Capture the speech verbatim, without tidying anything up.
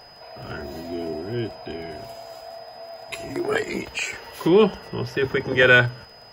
There we go, right there. Q H. Cool. We'll see if we can get a